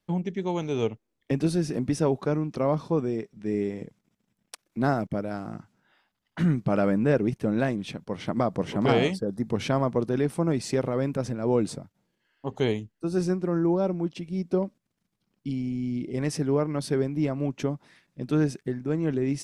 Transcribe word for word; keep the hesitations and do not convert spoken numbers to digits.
Es un típico vendedor. Entonces empieza a buscar un trabajo de, de nada, para, para vender, ¿viste? Online, ya- por, llam- va, por Ok, llamada. O sea, tipo llama por teléfono y cierra ventas en la bolsa. ok, Entonces entra a un lugar muy chiquito y en ese lugar no se vendía mucho. Entonces el dueño le dice